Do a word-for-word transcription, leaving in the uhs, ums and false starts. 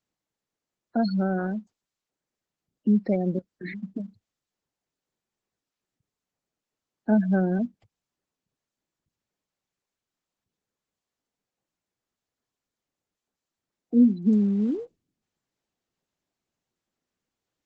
Aham. Entendo. Aham. Uhum.